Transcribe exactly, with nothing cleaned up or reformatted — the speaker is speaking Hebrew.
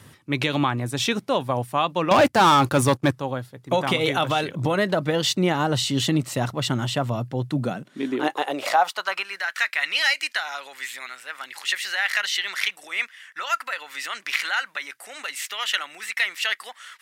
מגרמניה, זה שיר טוב, וההופעה בו לא הייתה כזאת מטורפת. אוקיי, אבל בוא נדבר שנייה על השיר שניצח בשנה שעברה בפורטוגל. בדיוק. אני חייב שאתה תגיד לי דעתך, כי אני ראיתי את האירוויזיון הזה, ואני חושב שזה היה אחד השירים הכי גרועים, לא רק באירוויזיון, בכלל ביקום, בהיסטוריה של המוזיקה, אם אפשר לקרוא,